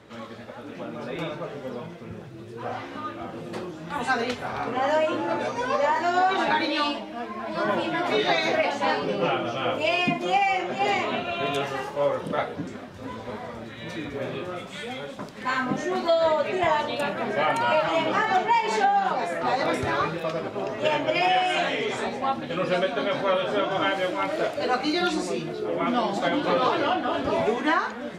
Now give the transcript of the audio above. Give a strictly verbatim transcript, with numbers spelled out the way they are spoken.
Vamos, Adri. Cuidado ahí. Cuidado, cariño. Bien, bien, bien. Vamos, Hugo, tira la bien, vamos, Reiso. Bien, Reiso. Que no se meten en fuera de fuego, nadie aguanta. Pero aquí yo no sé si. No, no, no, no. Dura.